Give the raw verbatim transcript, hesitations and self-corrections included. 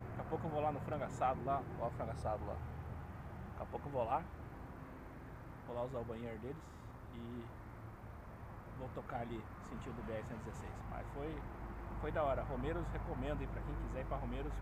Daqui a pouco eu vou lá no frango assado lá. Ó o frango assado lá. Daqui a pouco eu vou lá. Vou lá usar o banheiro deles. E vou tocar ali sentido B R cento e dezesseis. Mas foi, foi da hora. Romeiros recomendo aí pra quem quiser ir pra Romeiros.